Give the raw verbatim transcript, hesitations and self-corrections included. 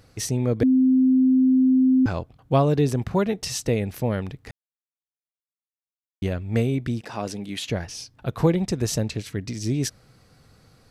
seem a bit help. While it is important to stay informed, may be causing you stress. According to the Centers for Disease